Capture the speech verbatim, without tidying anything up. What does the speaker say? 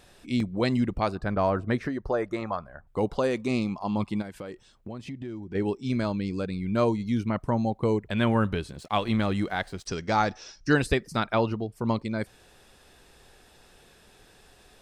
when you deposit ten dollars, make sure you play a game on there. Go play a game on Monkey Knife Fight. Once you do, they will email me letting you know you use my promo code, and then we're in business. I'll email you access to the guide. If you're in a state that's not eligible for Monkey Knife,